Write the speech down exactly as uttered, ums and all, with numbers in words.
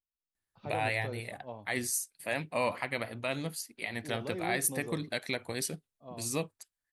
حاجة بقى مختلفة، يعني اه. عايز فاهم اه حاجة بحبها لنفسي، يعني انت لما والله تبقى وجهة عايز نظر. تاكل أكلة كويسة. اه. بالظبط.